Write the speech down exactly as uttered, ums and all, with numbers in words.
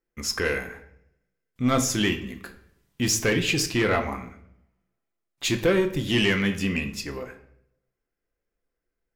Наследник. Исторический роман. Читает Елена Дементьева.